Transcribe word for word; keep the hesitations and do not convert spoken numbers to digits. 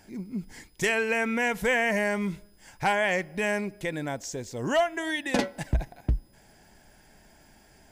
Tell them F M. All right then, Kenny Not says so. Run the rhythm.